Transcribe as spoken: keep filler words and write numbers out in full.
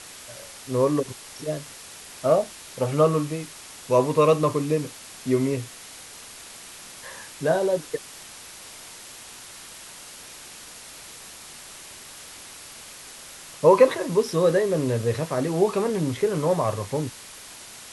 نقول له خلاص يعني. اه رحنا له البيت وابوه طردنا كلنا يوميها. لا لا دي كانت- هو كان خايف، بص هو دايما بيخاف عليه، وهو كمان المشكله ان هو معرفهمش.